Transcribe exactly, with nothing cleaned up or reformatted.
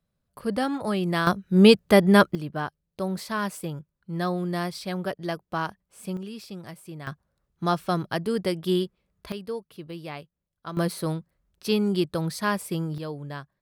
ꯈꯨꯗꯝ ꯑꯣꯏꯅ ꯃꯤꯠꯇ ꯅꯞꯂꯤꯕ ꯇꯣꯡꯁꯥꯁꯤꯡ ꯅꯧꯅ ꯁꯦꯝꯒꯠꯂꯛꯄ ꯁꯤꯡꯂꯤꯁꯤꯡ ꯑꯁꯤꯅ ꯃꯐꯝ ꯑꯗꯨꯗꯒꯤ ꯊꯩꯗꯣꯛꯈꯤꯕ ꯌꯥꯏ ꯑꯃꯁꯨꯡ ꯆꯤꯟꯒꯤ ꯇꯣꯡꯁꯥꯁꯤꯡ ꯌꯧꯅ